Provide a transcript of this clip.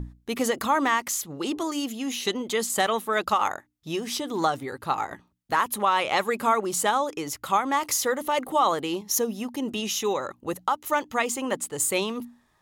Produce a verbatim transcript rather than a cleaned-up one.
Because at CarMax, we believe you shouldn't just settle for a car. You should love your car. That's why every car we sell is CarMax certified quality, so you can be sure with upfront pricing that's the same.